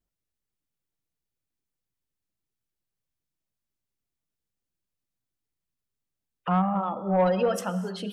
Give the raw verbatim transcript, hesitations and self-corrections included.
啊，我又尝试去